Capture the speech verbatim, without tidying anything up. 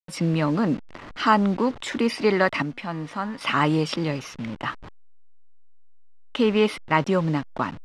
증명은 한국 추리 스릴러 단편선 사에 실려 있습니다. 케이비에스 라디오 문학관